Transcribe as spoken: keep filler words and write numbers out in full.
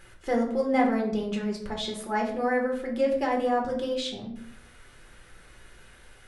Philip will never endanger his precious life, nor ever forgive Guy the obligation.